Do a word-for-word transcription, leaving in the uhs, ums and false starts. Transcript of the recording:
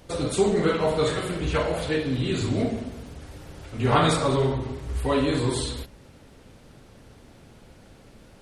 bezogen wird auf das öffentliche Auftreten Jesu. Und Johannes also vor Jesus